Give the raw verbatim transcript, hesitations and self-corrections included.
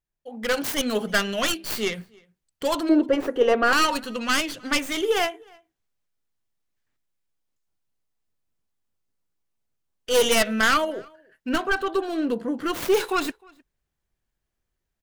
O grande senhor da noite, todo mundo pensa que ele é mau e tudo mais, mas ele é. Ele é mau, não para todo mundo, pro, pro círculo de